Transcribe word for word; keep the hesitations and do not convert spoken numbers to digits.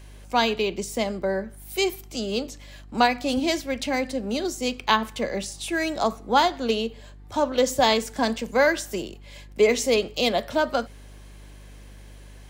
Friday, December fifteenth, marking his return to music after a string of widely publicized controversy. They're saying in a club of